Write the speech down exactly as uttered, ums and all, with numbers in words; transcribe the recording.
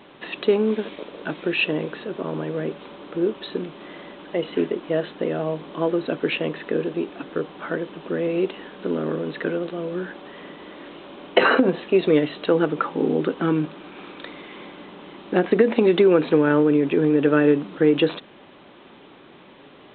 lifting the upper shanks of all my right loops, and I see that yes, they all, all those upper shanks go to the upper part of the braid, the lower ones go to the lower. Excuse me, I still have a cold. Um, that's a good thing to do once in a while when you're doing the divided braid, just